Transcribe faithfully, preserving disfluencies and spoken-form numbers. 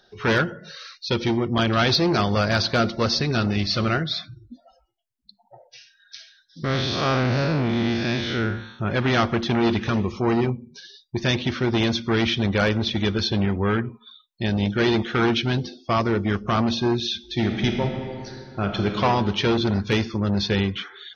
prayer. So if you wouldn't mind rising, I'll uh, ask God's blessing on the seminars. Uh, every opportunity to come before you. We thank you for the inspiration and guidance you give us in your word and the great encouragement, Father, of your promises to your people, uh, to the called, the chosen, and faithful in this age.